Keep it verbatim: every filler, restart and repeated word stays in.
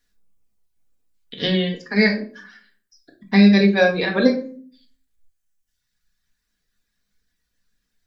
مم، حاجة حاجة غريبة أوي. أنا بقولك